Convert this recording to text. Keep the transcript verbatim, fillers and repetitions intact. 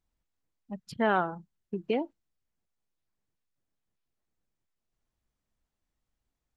अच्छा, ठीक है।